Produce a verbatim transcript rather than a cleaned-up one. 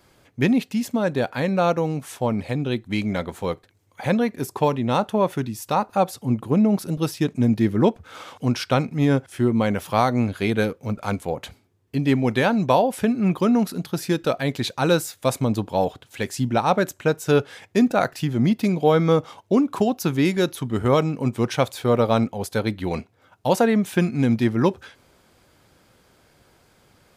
bin ich diesmal der Einladung von Hendrik Wegener gefolgt. Hendrik ist Koordinator für die Startups und Gründungsinteressierten in Develop und stand mir für meine Fragen Rede und Antwort. In dem modernen Bau finden Gründungsinteressierte eigentlich alles, was man so braucht. Flexible Arbeitsplätze, interaktive Meetingräume und kurze Wege zu Behörden und Wirtschaftsförderern aus der Region. Außerdem finden im Develop